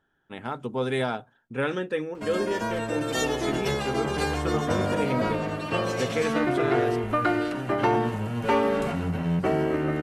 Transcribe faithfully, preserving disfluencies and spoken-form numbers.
manejar. Tú podrías, realmente, en un, yo diría que con tu conocimiento, tú eres una persona muy inteligente, de que eres una persona